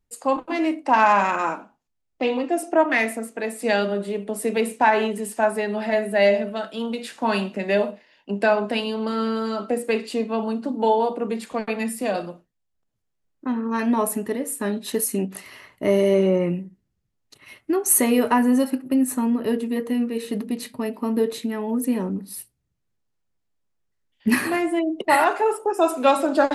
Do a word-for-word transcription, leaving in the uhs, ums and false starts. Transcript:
como ele tá, tem muitas promessas para esse ano de possíveis países fazendo reserva em Bitcoin, entendeu? Então tem uma perspectiva muito boa para o Bitcoin nesse ano. Ah, nossa, interessante, assim. É, Não sei, eu- às vezes eu fico pensando, eu devia ter investido Bitcoin quando eu tinha onze anos. Mas então, aquelas pessoas que gostam de